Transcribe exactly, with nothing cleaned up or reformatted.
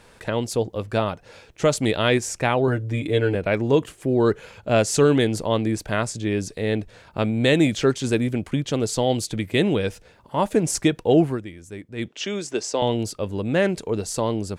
counsel of God. Trust me, I scoured the internet. I looked for uh, sermons on these passages, and uh, many churches that even preach on the Psalms to begin with often skip over these. They they choose the songs of lament or the songs of